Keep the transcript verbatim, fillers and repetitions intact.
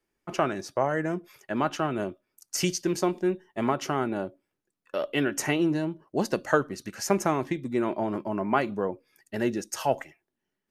I trying to inspire them? Am I trying to teach them something? Am I trying to uh, entertain them? What's the purpose? Because sometimes people get on on a, on a mic, bro, and they just talking.